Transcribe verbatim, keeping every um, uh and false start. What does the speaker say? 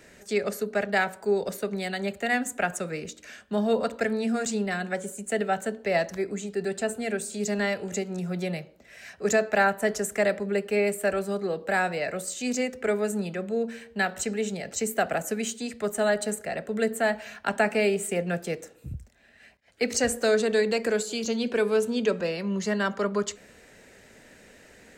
o superdávku osobně na některém z pracovišť mohou od prvního října dva tisíce dvacet pět využít dočasně rozšířené úřední hodiny. Úřad práce České republiky se rozhodl právě rozšířit provozní dobu na přibližně tři sta pracovištích po celé České republice a také ji sjednotit. I přesto, že dojde k rozšíření provozní doby, může na pobočkách